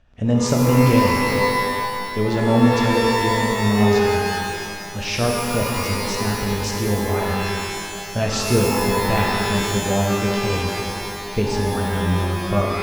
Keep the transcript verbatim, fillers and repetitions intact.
And then something gave. There was a momentary feeling of nausea, a sharp click as of the snapping of steel wire, and I stood with the back against the wall of the cave, facing my unknown foe.